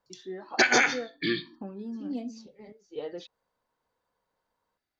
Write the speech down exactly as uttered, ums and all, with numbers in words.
其实好像是今年情人节的时